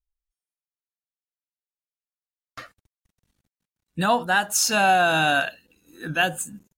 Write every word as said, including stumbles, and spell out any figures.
No, that's uh, that's